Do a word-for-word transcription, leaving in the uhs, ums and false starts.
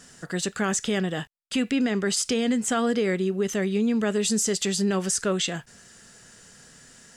Workers across Canada. C U P E members stand in solidarity with our union brothers and sisters in Nova Scotia.